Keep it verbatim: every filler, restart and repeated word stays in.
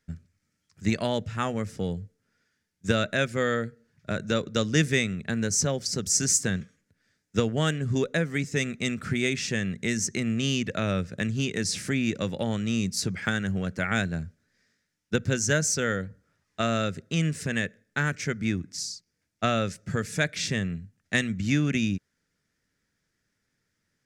the all-powerful, the ever, uh, the, the living and the self-subsistent, the one who everything in creation is in need of, and he is free of all needs, subhanahu wa ta'ala. The possessor of infinite attributes of perfection and beauty,